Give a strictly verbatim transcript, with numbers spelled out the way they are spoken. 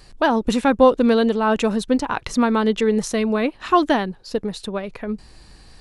Well, but if I bought the mill and allowed your husband to act as my manager in the same way, how then? Said Mister Wakem.